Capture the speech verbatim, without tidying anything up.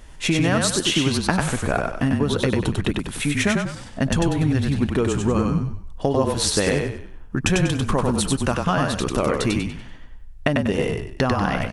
She announced that she was Africa and was able to predict the future, and told him that he would go to Rome, hold office there, return to the province with the highest authority, and there die.